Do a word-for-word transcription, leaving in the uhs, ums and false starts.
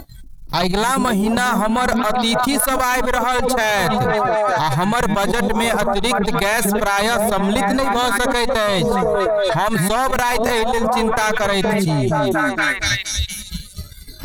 अगला महीना हमर अतिथि सब आबि रहल छथि आ हमर बजट में अतिरिक्त गैस प्रायः सम्मिलित नहीं भ सकैत अछि। हम सब राति एहि लेल चिंता करैत छी।